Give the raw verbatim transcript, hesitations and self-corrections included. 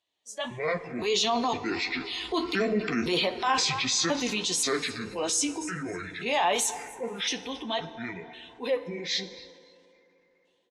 Região Nordeste. O tempo de repasse de cento e vinte e sete vírgula cinco bilhões de reais para o Instituto Maria. O recurso